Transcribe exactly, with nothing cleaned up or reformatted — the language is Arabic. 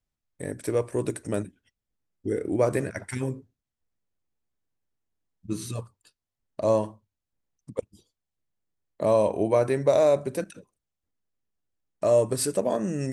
يعني بتبقى برودكت مانجر، وبعدين اكونت. بالظبط. اه. اه وبعدين بقى بتبدأ. اه بس طبعا